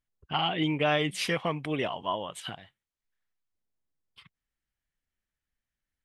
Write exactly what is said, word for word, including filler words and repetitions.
他应该切换不了吧？我猜。